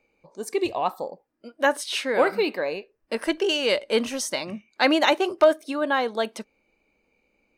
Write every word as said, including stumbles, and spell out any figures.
This could be awful. That's true. Or it could be great. It could be interesting. I mean, I think both you and I like to